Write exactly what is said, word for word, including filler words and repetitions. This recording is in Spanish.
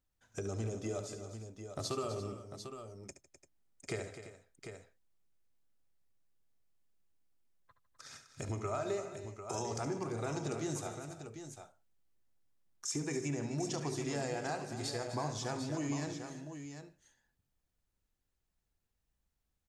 Del dos mil veintidós. Del dos mil veintidós. Nosotros, nosotros, ¿qué? ¿Qué? ¿Qué? Es muy probable, es muy probable. O también porque realmente lo piensa. Realmente lo piensa. Siente que tiene muchas posibilidades de ganar y que llega- vamos a llegar muy bien. Muy bien.